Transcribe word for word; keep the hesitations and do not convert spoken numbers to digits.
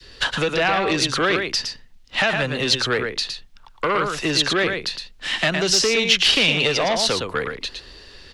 The Tao is great, heaven is great, earth is great, and the sage king is also great.